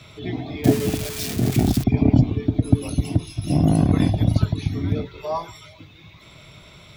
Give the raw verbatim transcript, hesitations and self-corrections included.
बड़ी दिल से खुश हुई है तमाम